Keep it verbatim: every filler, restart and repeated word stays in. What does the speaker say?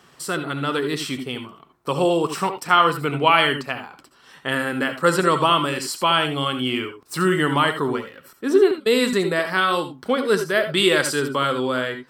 sudden another issue came up. The whole Trump Tower's been wiretapped, and that President Obama is spying on you through your microwave. Isn't it amazing that how pointless that B S is, by the way?